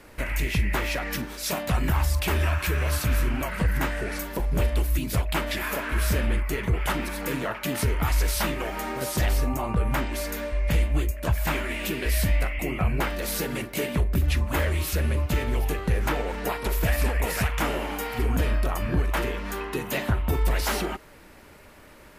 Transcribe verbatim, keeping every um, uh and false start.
Petition déjà tout, Satanas, killer, killer season of the loopholes. Fuck metal fiends, I'll get you. Fuck your cementerio tools. A R quince asesino, assassin on the loose. Hate with the fury, quien le cita con la muerte. Cementerio obituary, cementerio de terror. What the fuck, loco sacó. Violenta muerte, te dejan con traición.